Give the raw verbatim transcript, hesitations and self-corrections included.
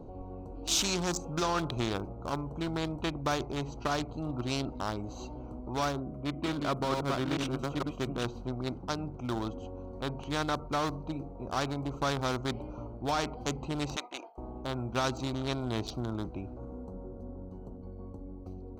She has blonde hair, complemented by a striking green eyes, while details about her relationship status remain unclosed. Adriana proudly identifies her with white ethnicity and Brazilian nationality.